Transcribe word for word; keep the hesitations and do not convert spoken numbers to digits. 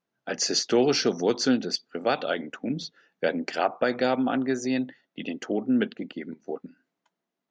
Als historische Wurzeln des Privateigentums werden Grabbeigaben angesehen, die den Toten mitgegeben wurden.